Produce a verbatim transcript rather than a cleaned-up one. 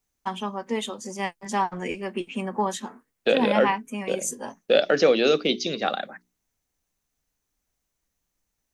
享受和对手之间这样的一个比拼的过程，对，感觉还挺有意思的。对，对，而且我觉得可以静下来吧。